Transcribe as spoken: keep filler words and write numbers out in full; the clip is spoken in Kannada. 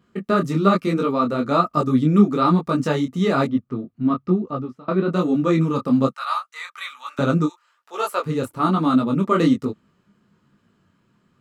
ಬೆಟ್ಟ ಜಿಲ್ಲಾ ಕೇಂದ್ರವಾದಾಗ ಅದು ಇನ್ನೂ ಗ್ರಾಮ ಪಂಚಾಯಿತಿಯೇ ಆಗಿತ್ತು ಮತ್ತು ಅದು ಸಾವಿರದ ಒಂಬೈನೂರ ತೊಂಬತ್ತರ ಏಪ್ರಿಲ್ ಒಂದರಂದು ಪುರಸಭೆಯ ಸ್ಥಾನಮಾನವನ್ನು ಪಡೆಯಿತು.